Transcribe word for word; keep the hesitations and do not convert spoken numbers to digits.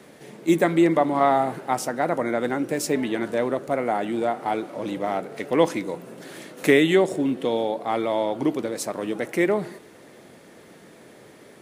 Y también vamos a, a sacar, a poner adelante seis millones de euros para la ayuda al olivar ecológico, que ello, junto a los grupos de desarrollo pesquero,